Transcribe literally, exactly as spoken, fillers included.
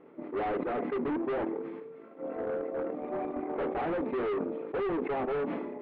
like Doctor Deepwater. The pilot gives full throttle